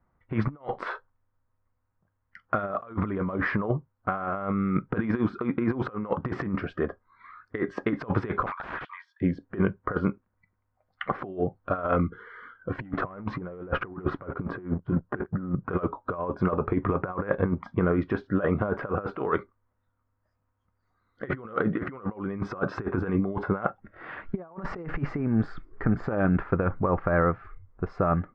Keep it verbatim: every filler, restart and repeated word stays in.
he's not uh, overly emotional, um, but he's also, he's also not disinterested. It's it's obviously a conversation he's been present for um, a few times. You know, Alessia would have spoken to the, the, the local guards and other people about it, and you know, he's just letting her tell her story. If you want to, if you want to roll an insight to see if there's any more to that. Yeah, I want to see if he seems concerned for the welfare of the son.